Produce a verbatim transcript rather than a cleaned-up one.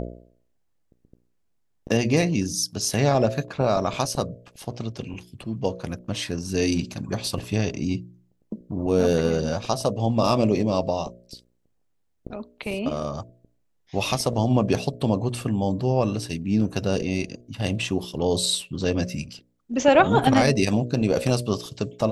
آه، جايز. بس هي على فكرة على حسب فترة الخطوبة كانت ماشية ازاي، كان بيحصل فيها ايه، اوكي. وحسب هم عملوا ايه مع بعض. ف اوكي. وحسب هم بيحطوا مجهود في الموضوع ولا سايبينه كده ايه، هيمشي وخلاص وزي ما تيجي. بصراحة وممكن انا عادي، ممكن يبقى في ناس بتتخطب